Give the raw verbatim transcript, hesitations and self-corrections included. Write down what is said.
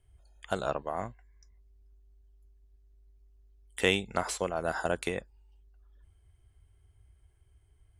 الأربعة كي نحصل على حركة